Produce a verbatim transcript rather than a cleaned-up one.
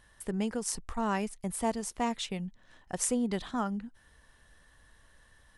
the mingled surprise and satisfaction of seeing it hung